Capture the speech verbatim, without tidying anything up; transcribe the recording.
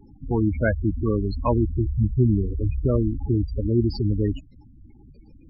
for your factory tour was always to continue and show is the latest innovation.